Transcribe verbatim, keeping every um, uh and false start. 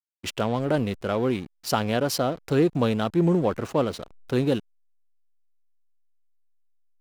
इश्टांवांगडा नेत्रावळी, सांग्यार आसा, थंय एक मैनापी म्हूण वॉटरफॉल आसा, थंय गेल्ले.